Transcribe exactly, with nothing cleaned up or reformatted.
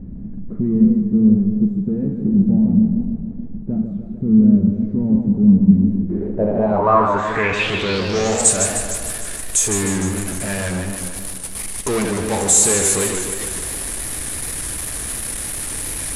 creates the, the space at the bottom. That's for uh, straw to go underneath. And it allows the space for the water to um, go into the bottle safely.